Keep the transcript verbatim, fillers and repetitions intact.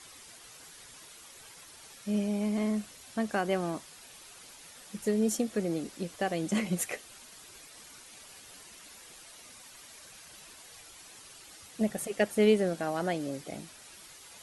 へえ、なんかでも、普通にシンプルに言ったらいいんじゃないですか。なんか生活リズムが合わないね、みたいな。